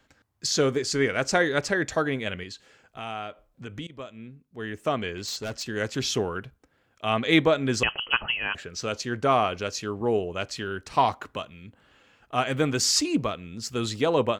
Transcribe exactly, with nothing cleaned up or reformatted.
So, th- so yeah, that's how you're, that's how you're targeting enemies. Uh, the B button, where your thumb is, that's your that's your sword. Um, A button is like action, so that's your dodge, that's your roll, that's your talk button. Uh, and then the C buttons, those yellow buttons.